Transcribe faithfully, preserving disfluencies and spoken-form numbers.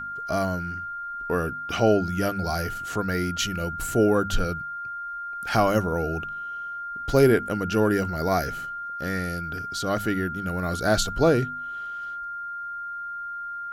um, or whole young life from age, you know, four to however old, played it a majority of my life. And so I figured, you know, when I was asked to play,